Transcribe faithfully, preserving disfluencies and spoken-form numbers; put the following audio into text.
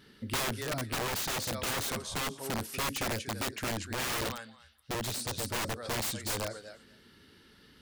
give uh, give ourselves a dose of hope for the future that the victory is won. We'll just look at other places where that